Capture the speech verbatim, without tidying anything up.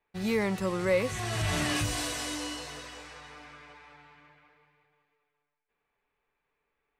Year until the race.